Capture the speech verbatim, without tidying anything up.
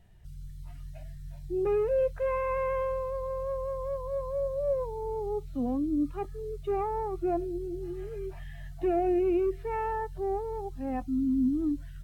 Mỹ ca xuống thấp cho gần, trời xa thu hẹp